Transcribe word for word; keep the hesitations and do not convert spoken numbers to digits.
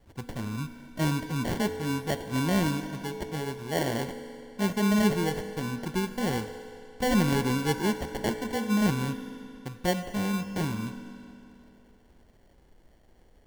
the tone, and in everything that remains as its old love, was the noisiest thing to be heard, terminating with its positive manner, the bedtime song.